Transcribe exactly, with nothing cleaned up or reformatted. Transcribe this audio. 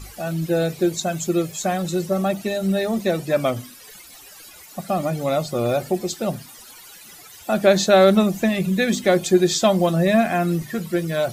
and uh, do the same sort of sounds as they're making in the audio demo. I can't imagine what else they're there for, but still. Okay, so another thing you can do is go to this song one here, and could bring a